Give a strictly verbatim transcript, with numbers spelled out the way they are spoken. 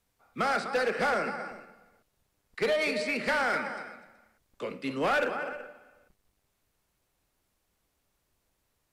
Master Hand. Crazy Hand. ¿Continuar?